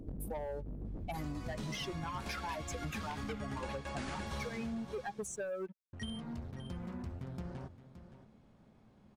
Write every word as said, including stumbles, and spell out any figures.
and that you should not try to interact with them or wake them up during the episode.